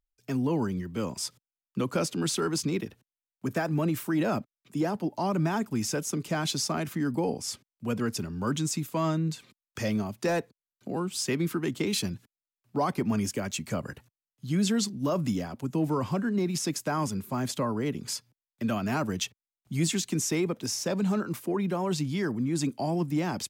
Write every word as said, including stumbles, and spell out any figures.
and lowering your bills. No customer service needed. With that money freed up, the app will automatically set some cash aside for your goals, whether it's an emergency fund, paying off debt, or saving for vacation. Rocket Money's got you covered. Users love the app with over one hundred eighty-six thousand five-star ratings. And on average, users can save up to seven hundred forty dollars a year when using all of the app's